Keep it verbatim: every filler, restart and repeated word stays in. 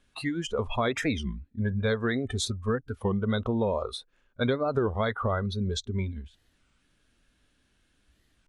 accused of high treason in endeavoring to subvert the fundamental laws, and of other high crimes and misdemeanors.